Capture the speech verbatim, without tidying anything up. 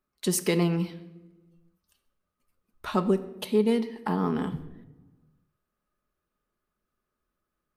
just getting publicated. I don't know.